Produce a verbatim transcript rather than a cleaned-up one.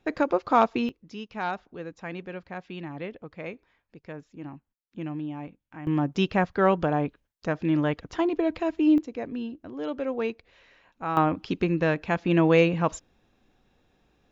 a cup of coffee, decaf with a tiny bit of caffeine added, okay? Because, you know, you know me, I, I'm a decaf girl, but I definitely like a tiny bit of caffeine to get me a little bit awake. Uh, keeping the caffeine away helps